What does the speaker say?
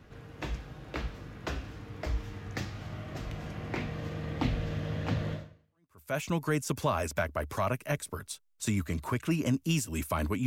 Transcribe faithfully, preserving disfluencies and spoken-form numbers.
Professional-grade supplies backed by product experts, so you can quickly and easily find what you